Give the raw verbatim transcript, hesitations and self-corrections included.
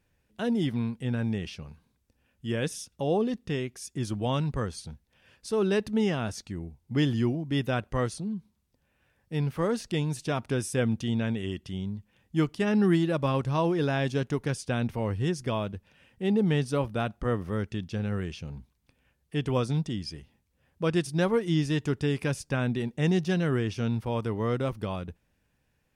and even in a nation. Yes, all it takes is one person. So let me ask you, will you be that person? In First Kings chapters seventeen and eighteen, you can read about how Elijah took a stand for his God in the midst of that perverted generation. It wasn't easy, but it's never easy to take a stand in any generation for the Word of God.